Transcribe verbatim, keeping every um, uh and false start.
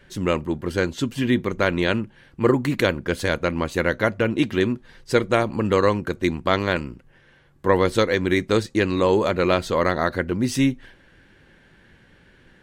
sembilan puluh persen subsidi pertanian merugikan kesehatan masyarakat dan iklim serta mendorong ketimpangan. Profesor Emeritus Ian Lowe adalah seorang akademisi